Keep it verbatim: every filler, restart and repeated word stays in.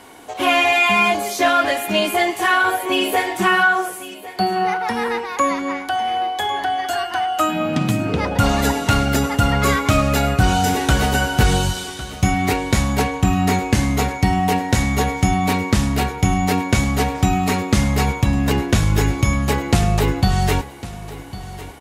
Head, shoulders, knees and toes, knees and toes.